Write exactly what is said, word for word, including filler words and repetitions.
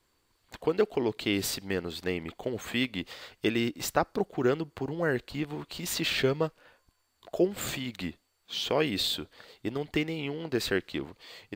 Quando eu coloquei esse menos name config, ele está procurando por um arquivo que se chama config, só isso, e não tem nenhum desse arquivo.